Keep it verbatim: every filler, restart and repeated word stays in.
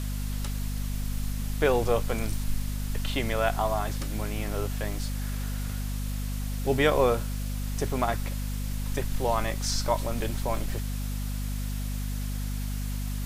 build up and accumulate allies with money and other things. We'll be able to diplomatic deploy annex Scotland in fourteen fifty.